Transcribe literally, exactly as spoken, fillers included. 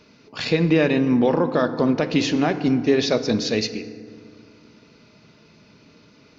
Jendearen borroka kontakizunak interesatzen zaizkit.